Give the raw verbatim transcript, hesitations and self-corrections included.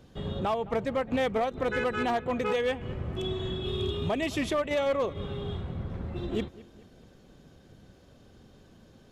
ನಾವು ಪ್ರತಿಭಟನೆ ಬೃಹತ್ ಪ್ರತಿಭಟನೆ ಹಾಕೊಂಡಿದ್ದೇವೆ. ಮನೀಶ್ ಸಿಸೋಡಿಯಾ ಅವರು